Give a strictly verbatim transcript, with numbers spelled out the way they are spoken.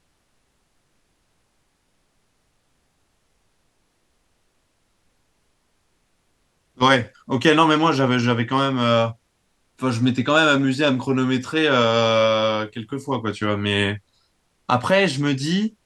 Ouais, ok, non, mais moi j'avais j'avais quand même. euh, Enfin, je m'étais quand même amusé à me chronométrer euh, quelques fois, quoi, tu vois. Mais après, je me dis.